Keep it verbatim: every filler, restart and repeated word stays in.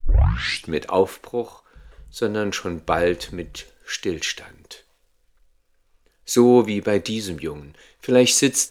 Nicht mit Aufbruch, sondern schon bald mit Stillstand. So wie bei diesem Jungen. Vielleicht sitzt